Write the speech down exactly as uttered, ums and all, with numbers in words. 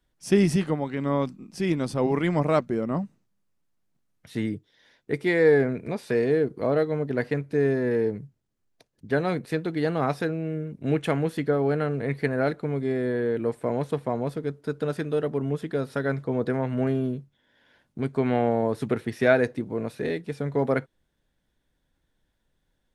Sí, sí, como que no, sí, nos aburrimos rápido, ¿no? Sí, es que, no sé, ahora como que la gente, ya no, siento que ya no hacen mucha música buena en, en general, como que los famosos famosos que te están haciendo ahora por música sacan como temas muy, muy como superficiales, tipo, no sé, que son como para